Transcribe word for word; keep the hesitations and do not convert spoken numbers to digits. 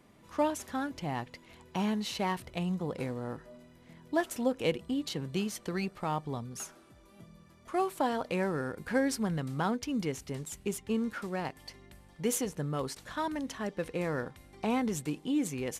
cross-contact, and shaft angle error. Let's look at each of these three problems. Profile error occurs when the mounting distance is incorrect. This is the most common type of error and is the easiest